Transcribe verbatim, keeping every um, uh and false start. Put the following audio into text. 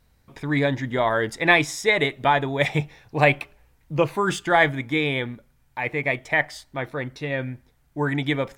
three hundred yards. And I said it, by the way, like the first drive of the game, I think I text my friend Tim, we're going to give up